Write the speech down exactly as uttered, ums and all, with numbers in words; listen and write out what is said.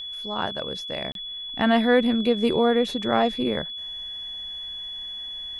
fly that was there, and I heard him give the order to drive here.